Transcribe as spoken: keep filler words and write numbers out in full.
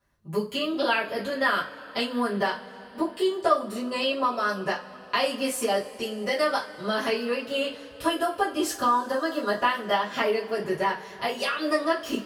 Booking clerk ꯑꯗꯨꯅ ꯑꯩꯉꯣꯟꯗ booking ꯇꯧꯗ꯭ꯔꯤꯉꯩ ꯃꯃꯥꯡꯗ ꯑꯩꯒꯤ ꯁꯦꯜ ꯇꯤꯡꯗꯅꯕ ꯃꯍꯩꯔꯣꯏꯒꯤ ꯊꯣꯏꯗꯣꯛꯄ ꯗꯤꯁꯀꯥꯎꯟꯠ ꯑꯃꯒꯤ ꯃꯇꯥꯡꯗ ꯍꯥꯏꯔꯛꯄꯗꯨꯗ ꯑꯩ ꯌꯥꯝꯅ ꯉꯛꯈꯤ ꯫